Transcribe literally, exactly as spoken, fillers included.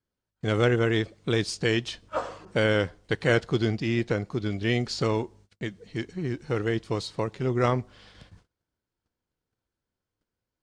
in a very, very late stage. Uh, the cat couldn't eat and couldn't drink, so it, he, he, her weight was four kilograms.